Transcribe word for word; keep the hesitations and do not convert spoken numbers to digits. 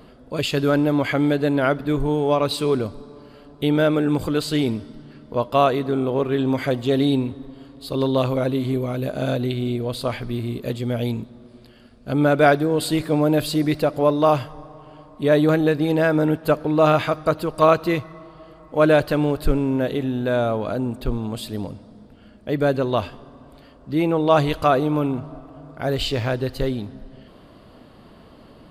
وأشهد أن محمدًا عبده ورسوله إمام المخلصين وقائد الغر المحجلين صلى الله عليه وعلى آله وصحبه أجمعين. أما بعد، أوصيكم ونفسي بتقوى الله. يا أيها الذين آمنوا اتقوا الله حق تقاته ولا تموتن إلا وأنتم مسلمون. عباد الله، دين الله قائم على الشهادتين،